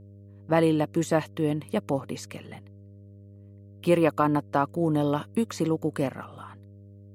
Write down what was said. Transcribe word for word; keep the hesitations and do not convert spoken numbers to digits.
välillä pysähtyen ja pohdiskellen. Kirja kannattaa kuunnella yksi luku kerrallaan.